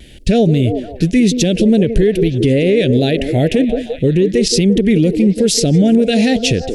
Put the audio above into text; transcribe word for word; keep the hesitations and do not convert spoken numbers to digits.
Tell me, did these gentlemen appear to be gay and light-hearted, or did they seem to be looking for someone with a hatchet?